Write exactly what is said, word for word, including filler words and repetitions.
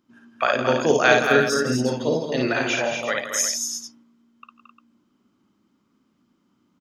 by local adverts and local and national grants.